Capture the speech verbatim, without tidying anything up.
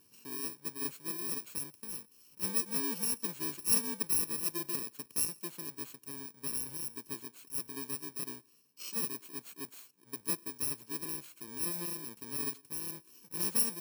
share the gospel at some point. And what really happens is I read the Bible every day. It's a practice and a discipline that I have because it's, I believe everybody should. It's, it's, it's the book that God's given us to know Him and to know His plan. And as I